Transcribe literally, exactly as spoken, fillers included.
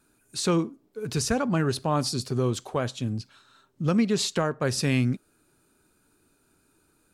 So to set up my responses to those questions, let me just start by saying